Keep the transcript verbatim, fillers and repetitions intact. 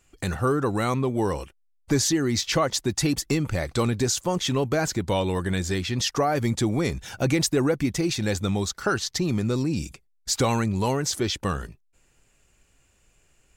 and heard around the world. The series charts the tape's impact on a dysfunctional basketball organization striving to win against their reputation as the most cursed team in the league. Starring Lawrence Fishburne.